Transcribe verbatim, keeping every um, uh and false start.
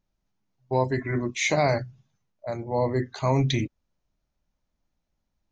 Warwick Rivershire and Warwick County.